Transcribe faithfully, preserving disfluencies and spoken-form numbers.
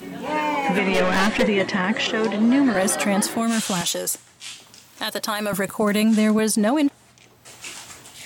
The video after the attack showed numerous transformer flashes. At the time of recording, there was no information